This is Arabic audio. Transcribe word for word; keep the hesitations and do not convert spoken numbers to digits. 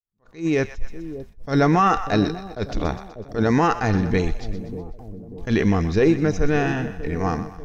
بقية علماء الأتراك علماء أهل البيت، الإمام زيد مثلا، الإمام